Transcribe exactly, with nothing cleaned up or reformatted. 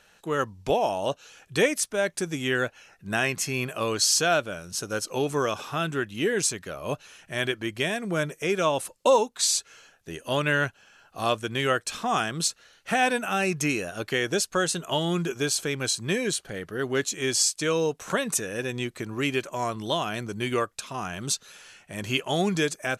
Square ball dates back to the year nineteen oh seven, so that's over a hundred years ago, and it began when Adolph Oakes, the owner of the New York Times, had an idea. Okay, this person owned this famous newspaper, which is still printed, and you can read it online, the New York Times. And he owned it at